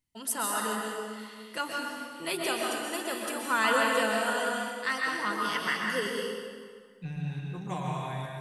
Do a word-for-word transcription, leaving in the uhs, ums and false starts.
Không sợ được. Câu lấy chồng lấy chồng chưa hoài luôn, trời ơi, ai cũng hỏi nghe bạn thiệt. Ừ, đúng rồi.